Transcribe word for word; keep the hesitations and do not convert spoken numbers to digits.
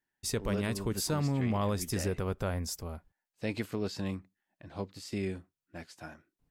понять хоть самую малость из этого таинства.